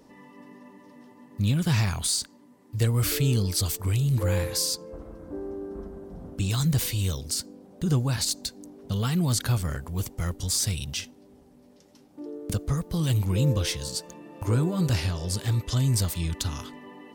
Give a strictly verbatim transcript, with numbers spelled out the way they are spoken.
Near the house, there were fields of green grass. Beyond the fields, to the west, the line was covered with purple sage. The purple and green bushes grew on the hills and plains of Utah.